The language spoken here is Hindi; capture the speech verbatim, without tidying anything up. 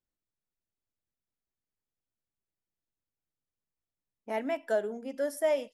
यार मैं करूंगी तो सही,